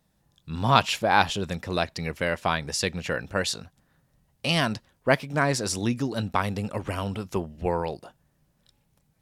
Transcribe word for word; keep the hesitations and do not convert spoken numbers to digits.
much faster than collecting or verifying the signature in person, and recognized as legal and binding around the world.